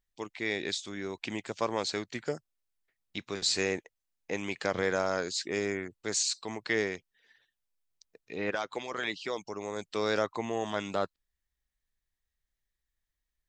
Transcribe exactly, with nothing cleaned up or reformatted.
porque estudio química farmacéutica y pues eh, en mi carrera es, eh, pues como que era como religión, por un momento era como mandato